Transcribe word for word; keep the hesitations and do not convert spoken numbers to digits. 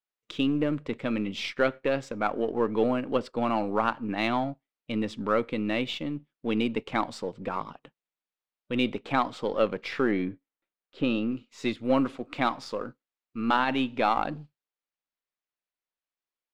kingdom to come and instruct us about what we're going, what's going on right now in this broken nation, we need the counsel of God. We need the counsel of a true king. He's wonderful counselor, mighty God.